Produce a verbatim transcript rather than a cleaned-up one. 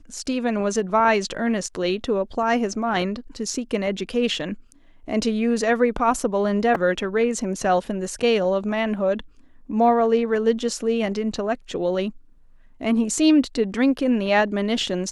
Stephen was advised earnestly to apply his mind to seek an education, and to use every possible endeavor to raise himself in the scale of manhood, morally, religiously, and intellectually, and he seemed to drink in the admonitions